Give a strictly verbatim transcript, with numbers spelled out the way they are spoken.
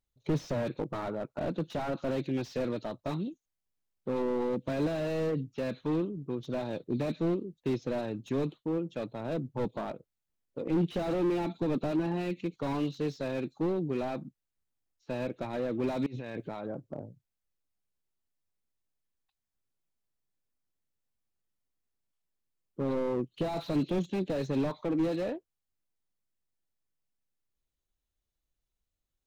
किस शहर को कहा जाता है? तो चार तरह के मैं शहर बताता हूँ। तो पहला है जयपुर, दूसरा है उदयपुर, तीसरा है जोधपुर, चौथा है भोपाल। तो इन चारों में आपको बताना है कि कौन से शहर को गुलाब शहर कहा या गुलाबी शहर कहा जाता है। तो क्या आप संतुष्ट हैं? क्या इसे लॉक कर दिया जाए?